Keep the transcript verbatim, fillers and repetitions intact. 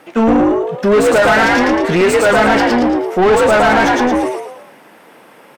to to square minus two, three square minus two, four square minus two,